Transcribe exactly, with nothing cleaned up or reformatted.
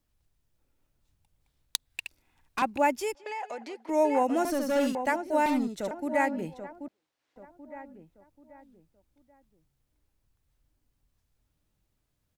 Abuadzi kple odikrowo wɔ mɔzɔzɔ yi Takpoa Nyitsɔkuɖagbe.